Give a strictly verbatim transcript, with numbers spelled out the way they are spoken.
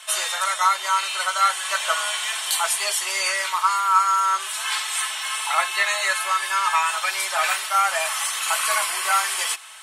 सकल कार्यानुग्रहदा सिद्धर्थम अस्य श्रेः महान् आंजनेय स्वामिनः नवनीत अलंकार अर्चन पूजाञ्जलि